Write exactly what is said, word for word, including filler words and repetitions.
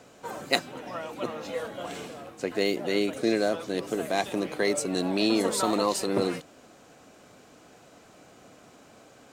Yeah. It's like they, they clean it up, and they put it back in the crates, and then me or someone else in another